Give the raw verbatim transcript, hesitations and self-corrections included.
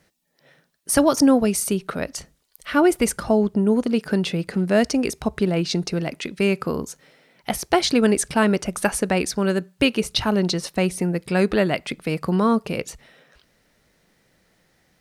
So what's Norway's secret? How is this cold northerly country converting its population to electric vehicles, especially when its climate exacerbates one of the biggest challenges facing the global electric vehicle market?